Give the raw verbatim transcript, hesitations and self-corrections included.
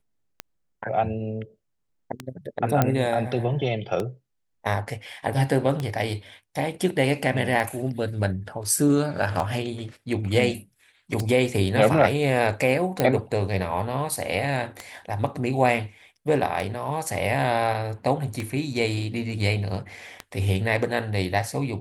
anh anh anh có thể anh anh tư vấn cho em thử. À ok, anh có thể tư vấn vậy, tại vì cái trước đây cái Ừ. camera của bên mình hồi xưa là họ hay dùng Ừ. dây, dùng dây thì nó Đúng rồi. phải à, kéo trên Em. đục tường này nọ, nó sẽ làm mất cái mỹ quan, với lại nó sẽ à, tốn thêm chi phí dây đi đi dây nữa. Thì hiện nay bên anh thì đa số dùng